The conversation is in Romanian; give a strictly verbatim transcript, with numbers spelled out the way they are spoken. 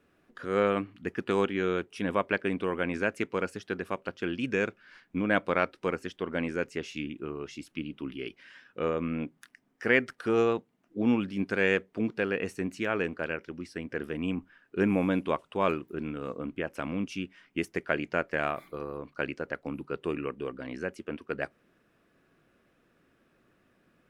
că de câte ori cineva pleacă dintr-o organizație, părăsește de fapt acel lider, nu neapărat părăsește organizația și, și spiritul ei. Cred că unul dintre punctele esențiale în care ar trebui să intervenim în momentul actual în, în piața muncii este calitatea, calitatea conducătorilor de organizații, pentru că de